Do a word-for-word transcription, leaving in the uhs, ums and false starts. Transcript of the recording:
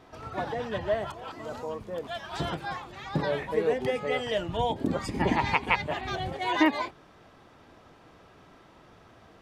Quadelle le, la portelle. Si vede quelle il mo.